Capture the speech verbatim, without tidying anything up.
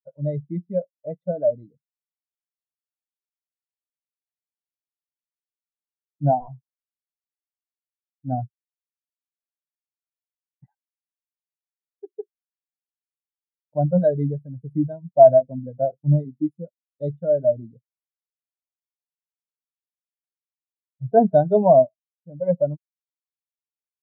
un edificio hecho de ladrillo. No, no. ¿Cuántos ladrillos se necesitan para completar un edificio hecho de ladrillo? Estos están como, siento que están